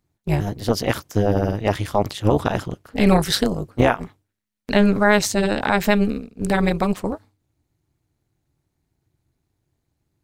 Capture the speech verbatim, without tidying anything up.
Ja. Uh, dus dat is echt uh, ja, gigantisch hoog eigenlijk. Een enorm verschil ook. Ja. En waar is de A F M daarmee bang voor?